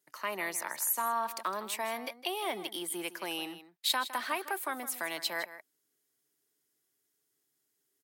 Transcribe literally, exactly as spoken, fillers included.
Recliners are soft, on-trend, and easy to clean. Shop the high-performance furniture